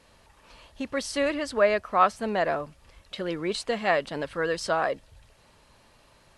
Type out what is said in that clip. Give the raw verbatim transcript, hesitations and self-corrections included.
He pursued his way across the meadow till he reached the hedge on the further side.